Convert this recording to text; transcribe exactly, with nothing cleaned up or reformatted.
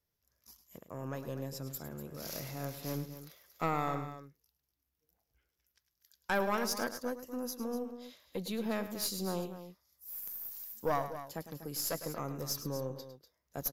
And oh my goodness, I'm finally glad I have him. Um, I want to start collecting this mold. I do have, this is my, well, technically second on this mold. That's